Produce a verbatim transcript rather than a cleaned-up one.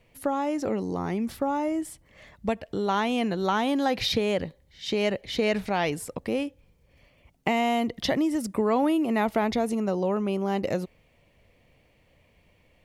fries or lime fries, but lion, lion like share, share, share fries, okay? And Chutneys is growing and now franchising in the Lower Mainland as